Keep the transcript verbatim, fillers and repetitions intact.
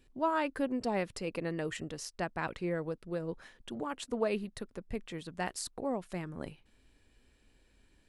Why couldn't I have taken a notion to step out here with Will to watch the way he took the pictures of that squirrel family?